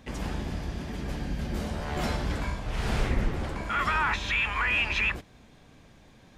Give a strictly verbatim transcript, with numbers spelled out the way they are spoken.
Avasti, mangy